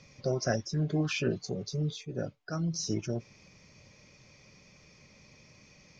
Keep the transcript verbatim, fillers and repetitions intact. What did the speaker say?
都在京都市左京区的冈崎中。